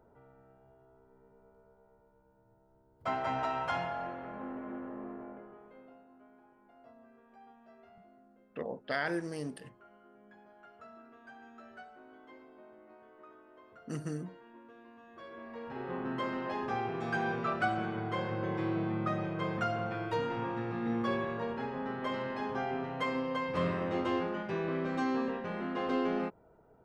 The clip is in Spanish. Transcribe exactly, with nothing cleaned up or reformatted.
Totalmente. Ujú.